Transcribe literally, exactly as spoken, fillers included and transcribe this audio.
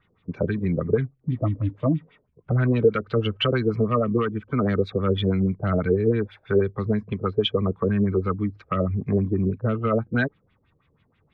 Dzień dobry. Witam Państwa. Panie redaktorze, wczoraj zeznawała była dziewczyna Jarosława Ziętary w poznańskim procesie o nakłanianie do zabójstwa dziennikarza.